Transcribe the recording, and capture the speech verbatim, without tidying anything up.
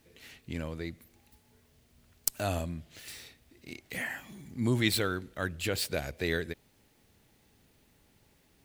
You know, they um, movies are are just that. They are. They